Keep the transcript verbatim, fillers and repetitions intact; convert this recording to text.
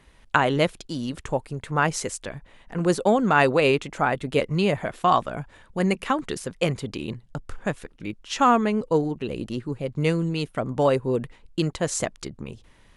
I left Eve talking to my sister, and was on my way to try to get near her father, when the Countess of Enterdean, a perfectly charming old lady who had known me from boyhood, intercepted me.